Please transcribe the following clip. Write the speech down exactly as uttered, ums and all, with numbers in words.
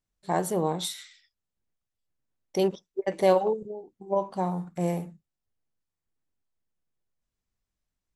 Casa, eu acho. Tem que ir até o o local. É.